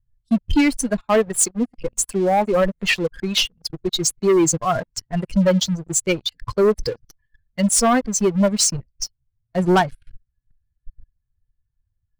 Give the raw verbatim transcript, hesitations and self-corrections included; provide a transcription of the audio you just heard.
He pierced to the heart of its significance through all the artificial accretions with which his theories of art and the conventions of the stage had clothed it, and saw it as he had never seen it, as life.